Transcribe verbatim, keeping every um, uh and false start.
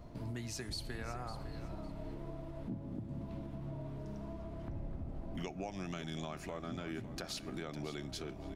Mesosphere out. You've got one remaining lifeline. I know you're desperately unwilling to